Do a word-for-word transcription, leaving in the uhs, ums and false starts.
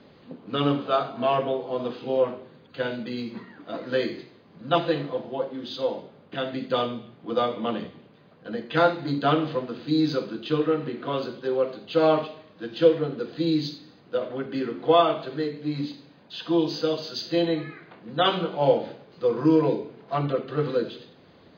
None of that marble on the floor can be uh, laid. Nothing of what you saw can be done without money. And it can't be done from the fees of the children, because if they were to charge the children the fees that would be required to make these schools self-sustaining, none of the rural underprivileged